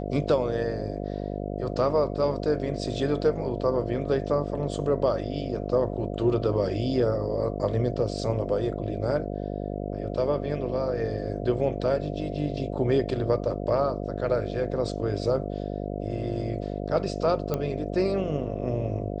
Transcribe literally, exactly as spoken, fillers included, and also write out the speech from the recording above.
Então, é, eu tava, tava até vendo esses dias, eu tava, eu tava vendo, daí tava falando sobre a Bahia, tal, a cultura da Bahia, a, a alimentação na Bahia, culinária. Aí eu tava vendo lá, é, deu vontade de, de, de comer aquele vatapá, acarajé, aquelas coisas, sabe? E cada estado também, ele tem um, um-